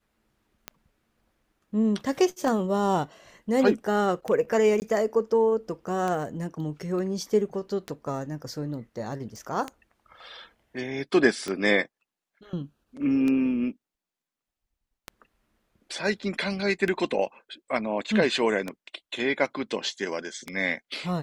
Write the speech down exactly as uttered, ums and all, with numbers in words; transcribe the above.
うん、たけしさんは何はい。かこれからやりたいこととか、なんか目標にしてることとか、なんかそういうのってあるんですか？えーとですね。うん。うーん、最近考えてること、あの、近いうん。将来の計画としてはですね、はい。